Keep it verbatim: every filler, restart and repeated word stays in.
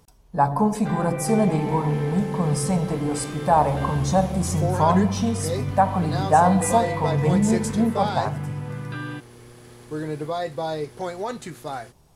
La configurazione dei volumi consente di ospitare concerti sinfonici, spettacoli di danza e convegni importanti. We're going to divide by zero point one two five.